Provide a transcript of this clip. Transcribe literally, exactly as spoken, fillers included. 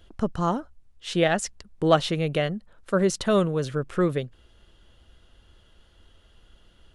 "Papa?" she asked, blushing again, for his tone was reproving.